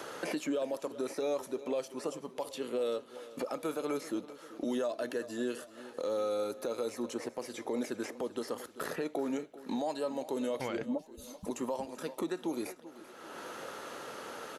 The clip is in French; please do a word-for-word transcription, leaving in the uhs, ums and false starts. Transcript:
Si tu es amateur de surf, de plage, tout ça, tu peux partir euh, un peu vers le sud, où il y a Agadir, euh, Tarazout, je ne sais pas si tu connais, c'est des spots de surf très connus, mondialement connus actuellement, ouais. Où tu vas rencontrer que des touristes.